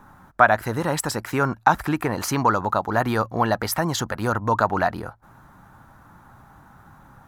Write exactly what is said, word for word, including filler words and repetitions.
Para acceder a esta sección, haz clic en el símbolo vocabulario o en la pestaña superior Vocabulario.